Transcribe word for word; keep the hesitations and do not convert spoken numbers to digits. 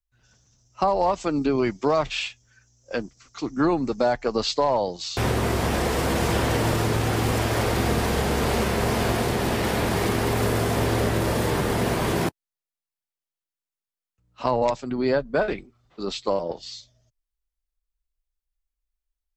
How often do we brush and groom the back of the stalls? How often do we add bedding to the stalls?